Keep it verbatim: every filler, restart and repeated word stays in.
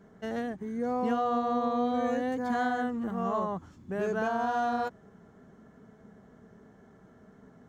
یار تنها ببر.